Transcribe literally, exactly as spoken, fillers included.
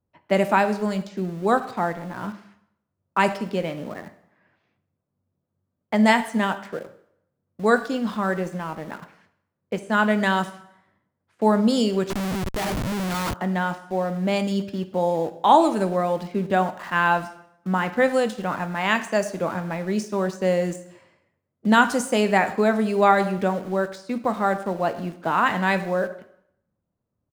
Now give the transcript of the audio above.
that if I was willing to work hard enough, I could get anywhere. And that's not true. Working hard is not enough. It's not enough for me, which is definitely not enough for many people all over the world who don't have my privilege, who don't have my access, who don't have my resources. Not to say that whoever you are, you don't work super hard for what you've got. And I've worked